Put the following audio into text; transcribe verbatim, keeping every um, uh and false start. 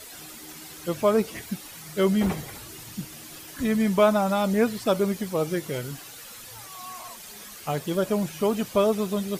Eu falei que eu me, ia me embananar mesmo sabendo o que fazer, cara. Aqui vai ter um show de puzzles onde você